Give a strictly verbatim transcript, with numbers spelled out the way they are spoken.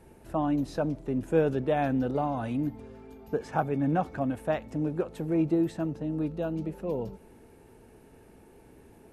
find something further down the line that's having a knock-on effect, and we've got to redo something we've done before.